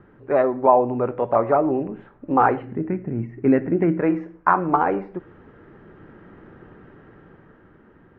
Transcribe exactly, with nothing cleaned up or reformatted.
é igual ao número total de alunos, mais trinta e três. Ele é trinta e três a mais do